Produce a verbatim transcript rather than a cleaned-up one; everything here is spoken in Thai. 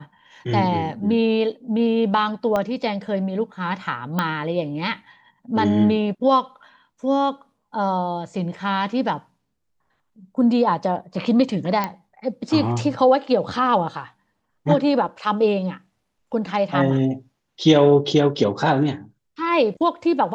แต่อืมอืมอืมมีมีบางตัวที่แจงเคยมีลูกค้าถามมาอะไรอย่างเงี้ยอืมันมีมพวกพวกเอ่อสินค้าที่แบบคุณดีอาจจะจะคิดไม่ถึงก็ได้ไอ้อ๋อที่ที่เขาไว้เกี่ยวข้าวอะค่ะพวกที่นะแบบทำเองอะคนไทยไอทำอะ เคียวเคียวเกี่ยวข้าวเนี่ยใช่พวกที่แบบ